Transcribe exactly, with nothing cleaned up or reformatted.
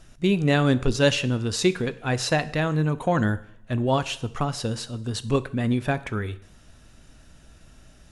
Being now in possession of the secret, I sat down in a corner and watched the process of this book manufactory.